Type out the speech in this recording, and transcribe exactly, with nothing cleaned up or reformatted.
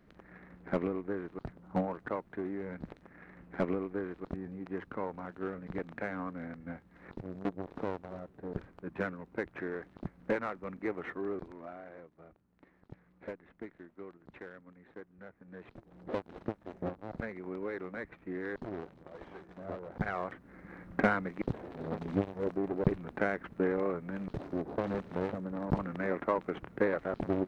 have a little visit with you. I want to talk to you and have a little visit with you, and you just call my girl and you get in town, and uh, we'll talk about uh, the general picture. They're not going to give us a rule. I have uh, had the speaker go to the chairman. He said nothing this year. I think if we wait till next year, out of the house, time to get we'll be debating the tax bill, and then we'll fund it coming on, and they'll talk us to death.